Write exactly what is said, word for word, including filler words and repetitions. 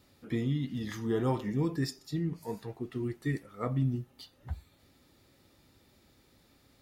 Dans ce pays, il jouit alors d'une haute estime en tant qu'autorité rabbinique.